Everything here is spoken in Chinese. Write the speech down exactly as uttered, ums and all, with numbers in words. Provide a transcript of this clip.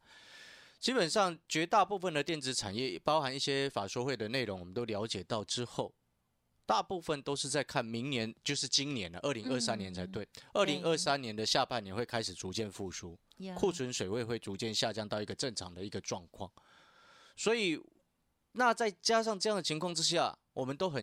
基本上绝大部分的电子产业，包含一些法说会的内容，我们都了解到之后，大部分都是在看明年，就是今年了，二零二三年才对。二零二三年的下半年会开始逐渐复苏，库存水位会逐渐下降到一个正常的一个状况。所以，那再加上这样的情况之下，我们都很